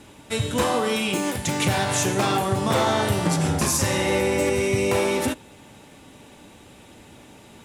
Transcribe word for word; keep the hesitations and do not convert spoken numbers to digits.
Glory to capture our minds, to save